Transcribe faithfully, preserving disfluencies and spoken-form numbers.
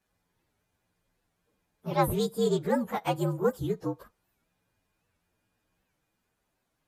Развитие ребенка один год YouTube.